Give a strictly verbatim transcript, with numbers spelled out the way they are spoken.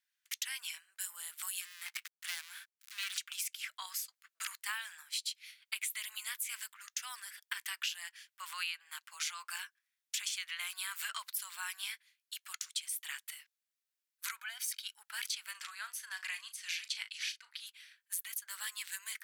Tczeniem były wojenne ekstremy, śmierć bliskich osób, brutalność, eksterminacja wykluczonych, a także powojenna pożoga, przesiedlenia, wyobcowanie i poczucie straty. Wróblewski, uparcie wędrujący na granicy życia i sztuki, zdecydowanie wymyka